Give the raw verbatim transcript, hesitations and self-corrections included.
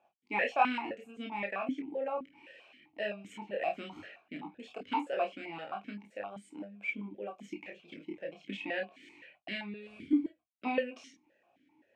Ja, ich war dieses Sommer ja gar nicht im Urlaub. Ähm, es hat halt einfach ja, nicht gepasst, aber ich war ja Anfang des Jahres ähm, schon im Urlaub, deswegen kann ich mich auf jeden Fall nicht beschweren. Ähm, und